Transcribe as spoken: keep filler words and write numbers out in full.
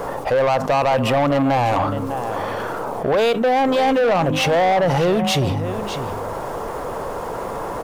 Hell, I thought I'd join in now. Way down yonder on a Chattahoochee.